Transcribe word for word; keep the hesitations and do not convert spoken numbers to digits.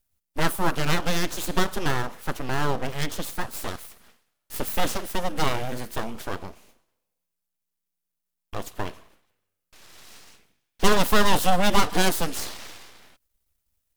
Therefore, do not be anxious about tomorrow, for tomorrow will be anxious for itself. Sufficient for the day is its own trouble. Let's pray. Heavenly Father, as you read that passage,